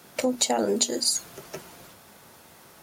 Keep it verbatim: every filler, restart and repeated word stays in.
challenges